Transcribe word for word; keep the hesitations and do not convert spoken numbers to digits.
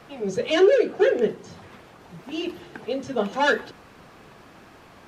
and their equipment deep into the heart